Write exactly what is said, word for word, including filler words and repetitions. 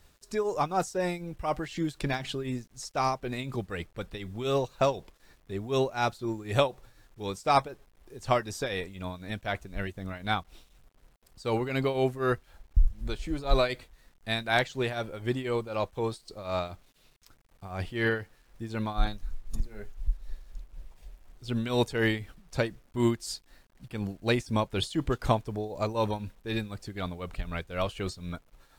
Still, I'm not saying proper shoes can actually stop an ankle break, but they will help. They will absolutely help. Will it stop it? It's hard to say, you know, on the impact and everything right now. So we're going to go over the shoes I like, and I actually have a video that I'll post uh, uh, here. These are mine. These are these are military type boots. You can lace them up. They're super comfortable. I love them. They didn't look too good on the webcam right there. I'll show some